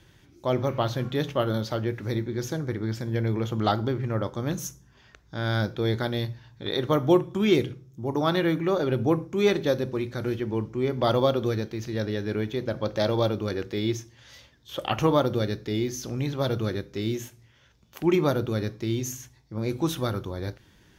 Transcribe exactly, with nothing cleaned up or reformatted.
Call for percent test, subject verification, ভেরিফিকেশানের জন্য এগুলো সব লাগবে বিভিন্ন ডকুমেন্টস। তো এখানে এরপর বোর্ড টু এর বোর্ড ওয়ানের ওইগুলো, এবারে বোর্ড টু এর যাদের পরীক্ষা রয়েছে বোর্ড টু এ বারো বারো দু হাজার তেইশে যাদের যাদের রয়েছে, তারপর তেরো বারো দু হাজার তেইশ, আঠেরো বারো দু হাজার তেইশ, উনিশ বারো দু হাজার তেইশ, কুড়ি বারো দু হাজার তেইশ এবং একুশ বারো দু হাজার